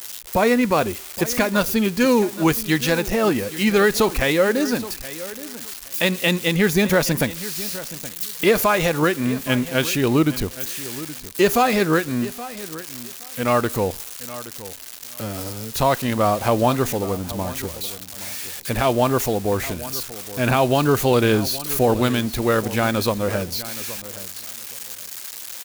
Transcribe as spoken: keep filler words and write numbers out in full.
By anybody. It's got nothing to do with your genitalia. Either it's okay or it isn't. And, and, and here's the interesting thing. If I had written, and as she alluded to, if I had written an article uh, talking about how wonderful the Women's March was, and how wonderful abortion is, and how wonderful it is for women to wear vaginas on their heads,